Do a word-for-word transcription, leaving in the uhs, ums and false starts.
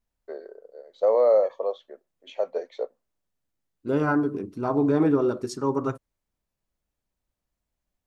سوا خلاص كده مفيش حد هيكسب. لا يا عم، بتلعبوا جامد ولا بتسرقوا برضك؟